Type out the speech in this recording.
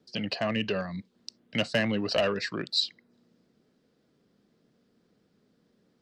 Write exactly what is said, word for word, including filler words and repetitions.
in County Durham, in a family with Irish roots.